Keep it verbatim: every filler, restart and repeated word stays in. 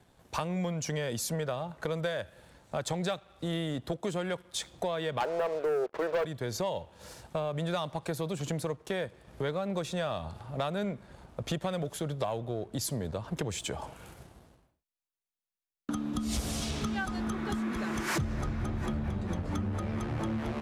방문 중에 있습니다. 그런데 정작 이 도쿄전력 측과의 만남도 불발이 돼서 민주당 안팎에서도 조심스럽게 왜 간 것이냐라는 비판의 목소리도 나오고 있습니다. 함께 보시죠.